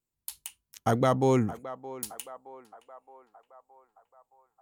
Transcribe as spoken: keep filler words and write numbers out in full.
Agbábọ́ọ̀lù.